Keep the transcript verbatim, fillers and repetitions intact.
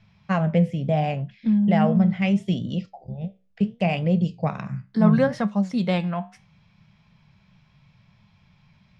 ค่ะมันเป็นสีแดงอืแล้วมันให้มสีของพริกแกงได้ดีกว่าอืเรามเลือกเฉพาะสีแดงเนาะ